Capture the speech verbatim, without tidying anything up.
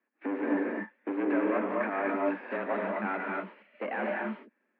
Der Podcast, der Podcast, der erste.